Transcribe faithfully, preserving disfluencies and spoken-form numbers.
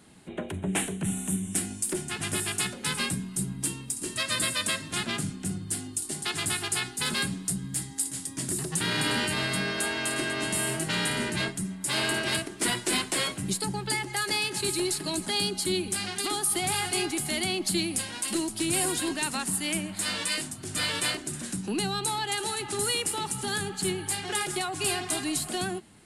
Estou completamente descontente. Você é bem diferente do que eu julgava ser. O meu amor é muito importante pra que alguém a todo instante